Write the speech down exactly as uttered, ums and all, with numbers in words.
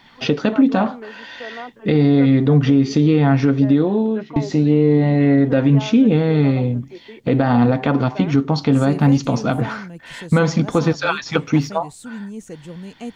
J'achèterai plus tard. Mais justement, tu sais, c'est comme Et ça donc que j'ai les, essayé un jeu les agents vidéo, de j'ai plomberie euh, essayé DaVinci deviennent euh, dans leur et, société et ben la carte graphique, je pense qu'elle va C'est être vrai qu'il y a une indispensable. femme qui se Même soit si le processeur est récemment surpuissant. afin de souligner cette journée